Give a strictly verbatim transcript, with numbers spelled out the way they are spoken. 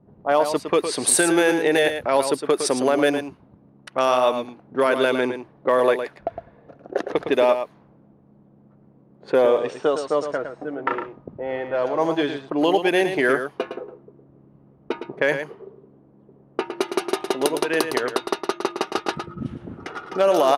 I also put some cinnamon in it. I also put some lemon, um, dried lemon, garlic, cooked it up. So it still smells kind of cinnamony. And uh, what I'm going to do is just put a little bit in here. Okay? A little bit in here. Not a lot.